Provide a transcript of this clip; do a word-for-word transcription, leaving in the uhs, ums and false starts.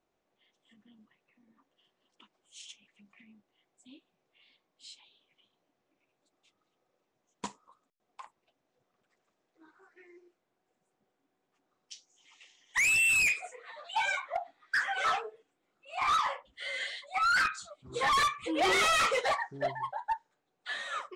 And then wake her up. But shaving cream. See? Shaving. Yeah! Yeah! Yeah! Yeah!